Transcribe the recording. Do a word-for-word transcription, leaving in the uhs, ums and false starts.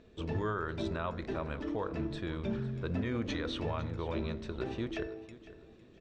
Words now become important to the new G S one going into the future.